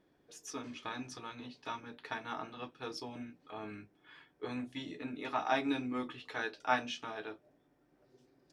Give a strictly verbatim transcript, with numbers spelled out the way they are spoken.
zu entscheiden, solange ich damit keine andere Person ähm, irgendwie in ihrer eigenen Möglichkeit einschneide.